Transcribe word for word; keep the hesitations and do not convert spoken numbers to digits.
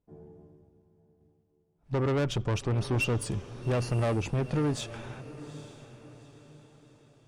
Dobro večer, poštovani slušalci. Ja sam Radoš Mitrović.